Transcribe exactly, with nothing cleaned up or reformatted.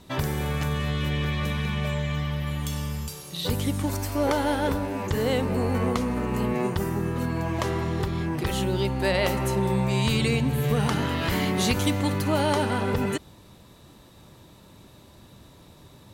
J'écris pour toi des mots, des mots que je répète mille et une fois. J'écris pour toi.